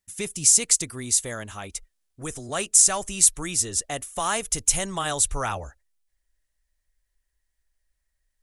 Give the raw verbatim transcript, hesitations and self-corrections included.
fifty-six degrees Fahrenheit, with light southeast breezes at five to ten miles per hour.